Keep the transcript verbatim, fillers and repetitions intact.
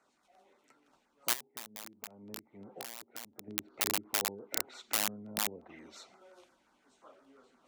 How can we by making all companies pay for externalities?